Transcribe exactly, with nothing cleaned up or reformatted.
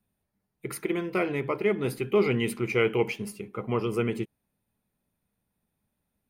Экскрементальные потребности тоже не исключают общности, как можно заметить.